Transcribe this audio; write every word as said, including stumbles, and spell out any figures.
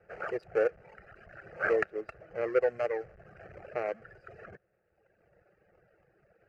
is put, gauges, and a little metal tab.